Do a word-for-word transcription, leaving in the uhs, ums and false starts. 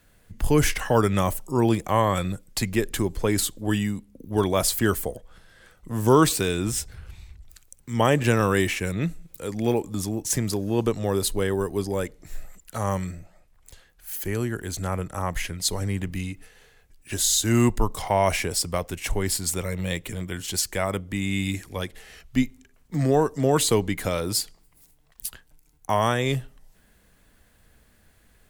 pushed hard enough early on to get to a place where you were less fearful, versus my generation, a little, this seems a little bit more this way, where it was like, um, failure is not an option. So I need to be just super cautious about the choices that I make. And there's just got to be like, be more, more so because I